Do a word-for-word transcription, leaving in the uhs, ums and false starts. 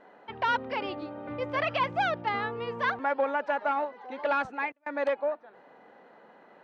Top करेगी, इस तरह कैसे होता है हमेशा। मैं बोलना चाहता हूँ कि क्लास नाइन्थ में मेरे को